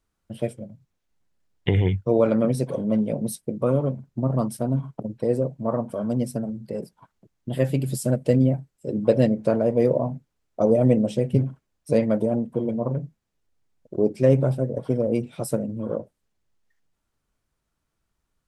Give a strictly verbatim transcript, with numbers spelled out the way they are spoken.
أنا خايف منه. ايه هي؟ هو لما مسك ألمانيا ومسك البايرن مرن سنة ممتازة ومرن في ألمانيا سنة ممتازة. أنا خايف يجي في السنة التانية البدني بتاع اللعيبة يقع أو يعمل مشاكل زي ما بيعمل كل مرة، وتلاقي بقى فجأة كده إيه حصل انهيار.